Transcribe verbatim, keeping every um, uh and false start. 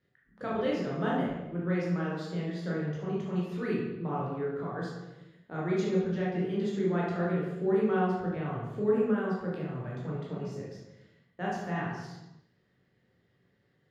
A couple days ago, Monday, would raise the mileage standard starting in twenty twenty-three model year cars, uh, reaching a projected industry-wide target of forty miles per gallon. forty miles per gallon by twenty twenty-six. That's fast.